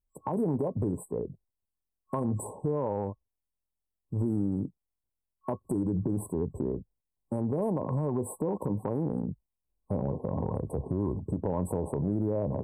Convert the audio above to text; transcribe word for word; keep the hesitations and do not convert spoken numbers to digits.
I didn't get boosted until the updated booster appeared. And then I was still complaining. I was like, to who? People on social media, and I